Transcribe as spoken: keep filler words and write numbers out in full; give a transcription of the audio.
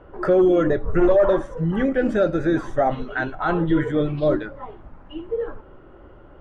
covered a plot of mutant synthesis from an unusual murder.